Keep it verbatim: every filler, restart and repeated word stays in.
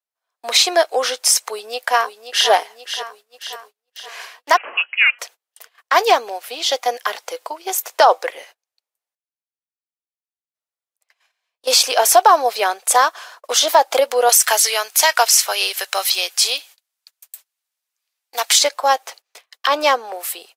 musimy użyć spójnika że. Na przykład Ania mówi, że ten artykuł jest dobry. Jeśli osoba mówiąca używa trybu rozkazującego w swojej wypowiedzi, na przykład Ania mówi: